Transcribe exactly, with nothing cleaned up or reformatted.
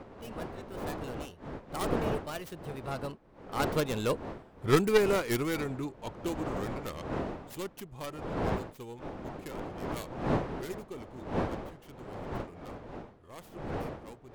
మంత్రిత్వ శాఖలోని తాగునీరు పారిశుద్ధ్య విభాగం ఆధ్వర్యంలో రెండు వేల ఇరవై రెండు అక్టోబర్ రెండున స్వచ్ఛ భారత్ దినోత్సవం ముఖ్య అతిథిగా వేడుకలకు అధ్యక్షత వహించనున్న రాష్ట్రపతి ద్రౌపది